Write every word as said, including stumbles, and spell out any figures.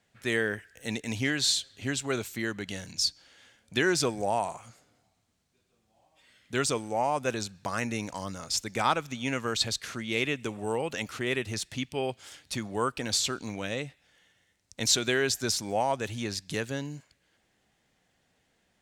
There, and, and here's here's where the fear begins. There is a law. There's a law that is binding on us. The God of the universe has created the world and created his people to work in a certain way. And so there is this law that he has given